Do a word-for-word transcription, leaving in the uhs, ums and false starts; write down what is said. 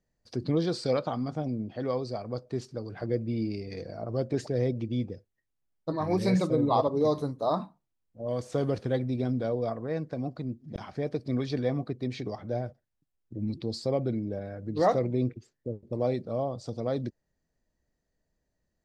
تكنولوجيا السيارات عامة حلوة أوي زي عربيات تسلا والحاجات دي. عربيات تسلا هي الجديدة، انت اللي مهووس هي انت السايبر. بالعربيات انت، اه. اه السايبر تراك دي جامدة أوي. عربية أنت ممكن فيها تكنولوجيا اللي هي ممكن تمشي لوحدها، ومتوصلة بال بالستار بجد؟ لينك ساتلايت. اه ساتلايت